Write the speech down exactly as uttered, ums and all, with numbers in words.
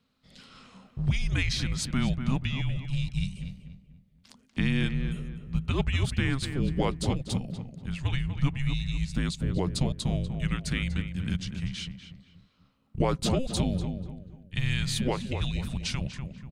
We Nation is spelled W E E. And the W stands for Watoto. It's really, W E E stands for Watoto Entertainment and Education. Watoto is Swahili for children.